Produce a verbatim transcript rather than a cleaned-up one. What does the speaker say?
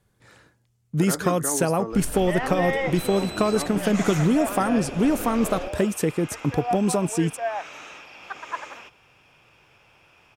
These cards sell out before the card before the card is confirmed, because real fans, real fans that pay tickets and put bums on seats